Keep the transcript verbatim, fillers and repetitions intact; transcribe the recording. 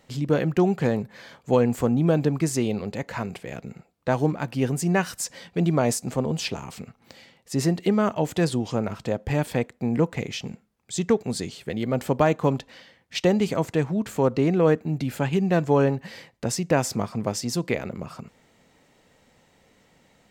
lieber im Dunkeln, wollen von niemandem gesehen und erkannt werden. Darum agieren sie nachts, wenn die meisten von uns schlafen. Sie sind immer auf der Suche nach der perfekten Location. Sie ducken sich, wenn jemand vorbeikommt, ständig auf der Hut vor den Leuten, die verhindern wollen, dass sie das machen, was sie so gerne machen.